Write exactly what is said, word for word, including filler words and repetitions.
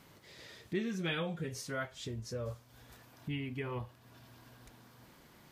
This is my own construction, so here you go.